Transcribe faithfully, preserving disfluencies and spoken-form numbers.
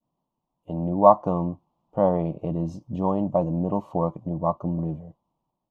In New Whatcom Prairie it is joined by the Middle Fork New Whatcom River.